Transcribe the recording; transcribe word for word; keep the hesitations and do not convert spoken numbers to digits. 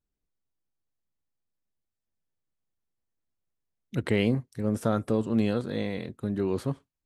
Ok, que cuando estaban todos unidos eh, con Yugoso.